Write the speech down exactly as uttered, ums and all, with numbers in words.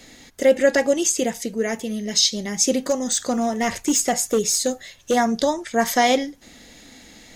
Tra i protagonisti raffigurati nella scena si riconoscono l'artista stesso e Anton Raphael